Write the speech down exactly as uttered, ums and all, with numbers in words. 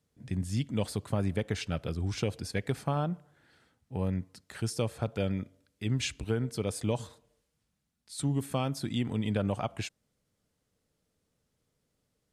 den Sieg noch so quasi weggeschnappt. Also Hushovd ist weggefahren und Christoph hat dann im Sprint so das Loch zugefahren zu ihm und ihn dann noch abgeschnitten.